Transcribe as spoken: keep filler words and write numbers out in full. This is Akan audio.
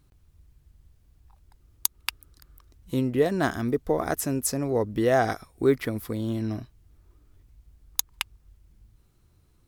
Ndua na mbepɔ atsentsen wɔ bea a woetwa mfonyin no.